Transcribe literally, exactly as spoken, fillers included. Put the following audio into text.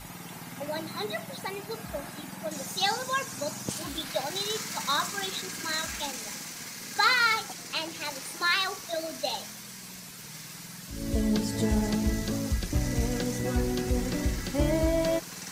one hundred percent of the proceeds from the sale of our book will be donated to Operation Smile Canada. Bye, and have a smile-filled day. There's joy, there's wonder.